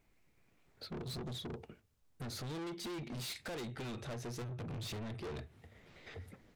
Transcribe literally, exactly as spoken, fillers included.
そうそうそう。その道しっかり行くの大切だったかもしれないけどね。